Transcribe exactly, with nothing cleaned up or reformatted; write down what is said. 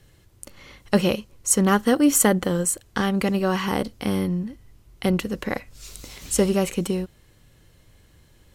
Okay, so now that we've said those, I'm going to go ahead and enter the prayer. So if you guys could do